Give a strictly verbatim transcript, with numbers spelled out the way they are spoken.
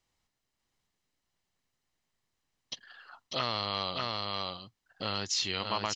呃呃呃，企鹅妈妈